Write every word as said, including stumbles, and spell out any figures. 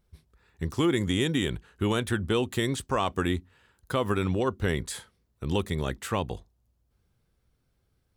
including the Indian who entered Bill King's property covered in war paint and looking like trouble.